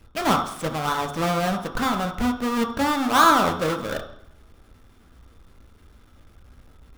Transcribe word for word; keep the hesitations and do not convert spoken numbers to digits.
You know, civilized world, the common people have gone wild over it.